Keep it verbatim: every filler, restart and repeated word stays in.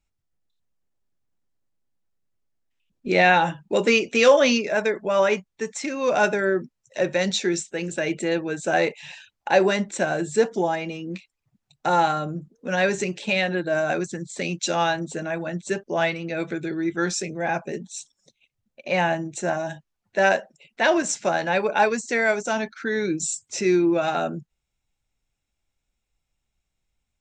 Yeah. Well, the the only other well, I the two other adventurous things I did was I I went uh, zip lining um, when I was in Canada. I was in Saint John's and I went zip lining over the reversing rapids, and uh, that that was fun. I w- I was there. I was on a cruise to um,